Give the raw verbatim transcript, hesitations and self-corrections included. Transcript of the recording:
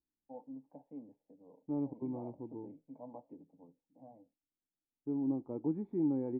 もう難しいんですけど、なるほど、なるほど。頑張っているところですね。はい。でもなんかご自身のやり